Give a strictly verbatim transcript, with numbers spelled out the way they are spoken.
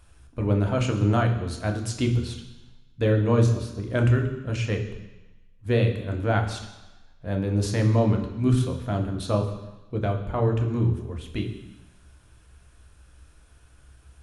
But when the hush of the night was at its deepest, there noiselessly entered a shape, vague and vast, and in the same moment Musso found himself without power to move or speak.